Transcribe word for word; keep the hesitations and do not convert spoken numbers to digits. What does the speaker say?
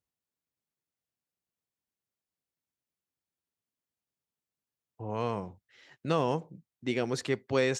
Oh, no, digamos que puede